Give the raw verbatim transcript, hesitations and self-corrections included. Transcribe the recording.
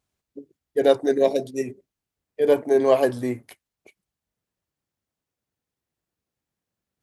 كده اتنين واحد ليك. كده اتنين واحد ليك.